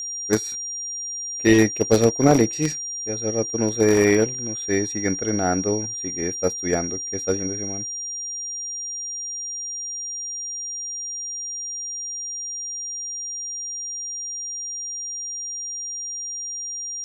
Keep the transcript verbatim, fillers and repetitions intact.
Pues, ¿qué, qué ha pasado con Alexis? Que hace rato no sé de él, no sé, sigue entrenando, sigue, está estudiando, ¿qué está haciendo ese man?